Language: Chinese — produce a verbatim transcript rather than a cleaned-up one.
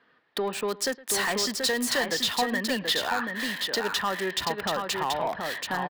多说这才是真正的超能力者啊！这个超就是钞票的钞，那